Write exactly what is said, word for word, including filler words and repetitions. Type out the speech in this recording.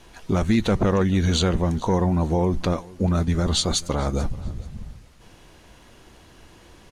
La vita però gli riserva ancora una volta una diversa strada.